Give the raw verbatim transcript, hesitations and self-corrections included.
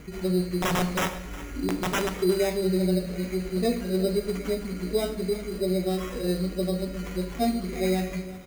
Ponieważ